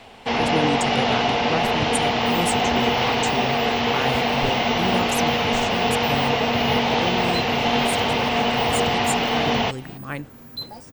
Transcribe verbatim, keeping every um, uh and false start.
There's no need to go back and reference it unless you truly want to. I will read off some questions, and my only request is that you guys take some time to really be mindful